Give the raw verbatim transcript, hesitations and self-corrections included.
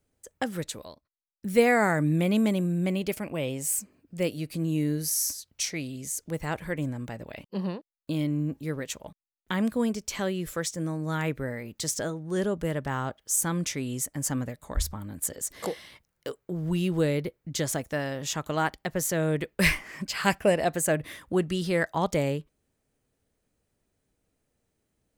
of ritual. There are many, many, many different ways that you can use trees without hurting them, by the way, mm-hmm. in your ritual. I'm going to tell you first in the library just a little bit about some trees and some of their correspondences. Cool. We would, just like the chocolate episode, chocolate episode, would be here all day.